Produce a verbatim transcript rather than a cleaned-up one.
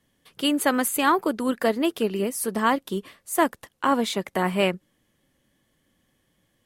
कि इन समस्याओं को दूर करने के लिए सुधार की सख्त आवश्यकता है।